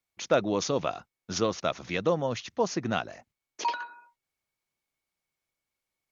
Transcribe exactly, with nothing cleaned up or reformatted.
Poczta głosowa. Zostaw wiadomość po sygnale.